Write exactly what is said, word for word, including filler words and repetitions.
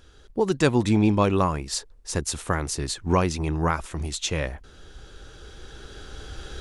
"What the devil do you mean by lies?" said Sir Francis, rising in wrath from his chair.